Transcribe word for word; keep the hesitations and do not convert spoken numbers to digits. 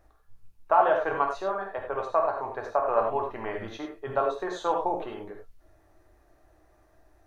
Tale affermazione è però stata contestata da molti medici e dallo stesso Hawking.